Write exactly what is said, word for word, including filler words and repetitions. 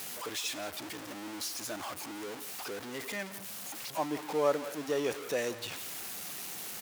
akkor is csináltunk egy mínusz tizenhat millió környékén, amikor ugye jött egy